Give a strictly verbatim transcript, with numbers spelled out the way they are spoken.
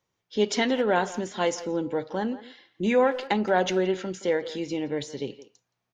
He attended Erasmus High School in Brooklyn, New York and graduated from Syracuse University.